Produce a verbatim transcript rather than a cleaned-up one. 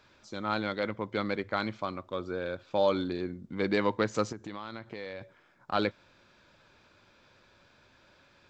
magari un po' più americani fanno cose folli. Vedevo questa settimana che alle